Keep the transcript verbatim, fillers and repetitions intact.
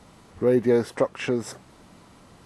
radio structures